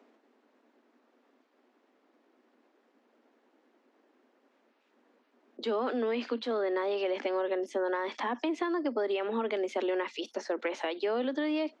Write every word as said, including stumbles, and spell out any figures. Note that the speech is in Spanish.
Yo no he escuchado de nadie que le estén organizando nada. Estaba pensando que podríamos organizarle una fiesta sorpresa. Yo el otro día